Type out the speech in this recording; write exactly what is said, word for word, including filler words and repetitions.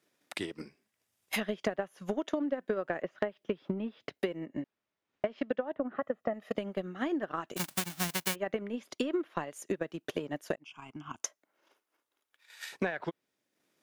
geben. Herr Richter, das Votum der Bürger ist rechtlich nicht bindend. Welche Bedeutung hat es denn für den Gemeinderat in Grünheide, der ja demnächst ebenfalls über die Pläne zu entscheiden hat? Naja, gut.